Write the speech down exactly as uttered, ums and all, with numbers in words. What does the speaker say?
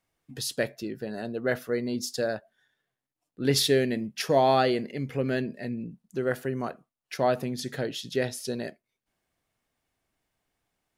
perspective, and, and the referee needs to listen and try and implement, and the referee might try things the coach suggests in it.